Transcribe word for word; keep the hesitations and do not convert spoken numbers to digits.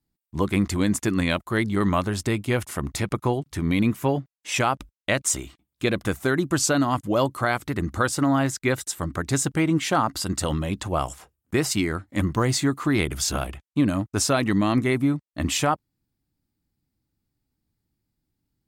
Looking to instantly upgrade your Mother's Day gift from typical to meaningful? Shop Etsy. Get up to thirty percent off well-crafted and personalized gifts from participating shops until May twelfth. This year, embrace your creative side. You know, the side your mom gave you, and shop